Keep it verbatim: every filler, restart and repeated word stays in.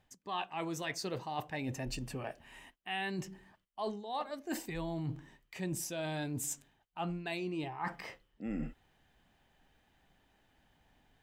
but I was like sort of half paying attention to it. And a lot of the film concerns a maniac mm.